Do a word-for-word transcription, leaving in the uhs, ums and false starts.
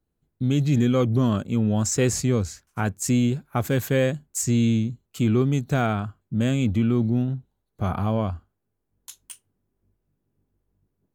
méjìlélọ́gbọ̀n ìwọ̀n Celsius àti afẹ́fẹ́ ti kìlómítà mẹ́rìndínlógún per hour.